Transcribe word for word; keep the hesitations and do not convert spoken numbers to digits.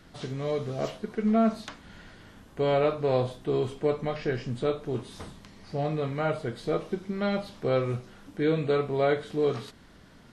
Nauda apstiprināts par atbalstu sporta makšķerēšanas atpūtas fondam Mērseks apstiprināts par pilnu darba laika slodzes